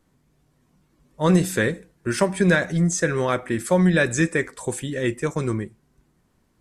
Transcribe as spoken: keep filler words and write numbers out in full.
En effet, le championnat initialement appelé Formula Zetec Trophy a été renommé.